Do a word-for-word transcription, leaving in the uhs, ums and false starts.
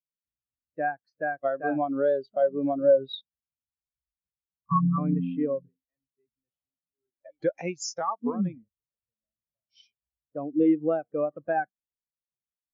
Stack, stack, Fire stack. Bloom on res, Fire Bloom on res. I'm going to shield. Hey, stop mm. running. Don't leave left, go out the back.